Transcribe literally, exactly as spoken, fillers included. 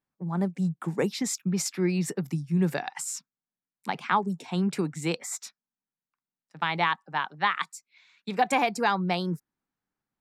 one of the greatest mysteries of the universe, like how we came to exist. To find out about that, you've got to head to our main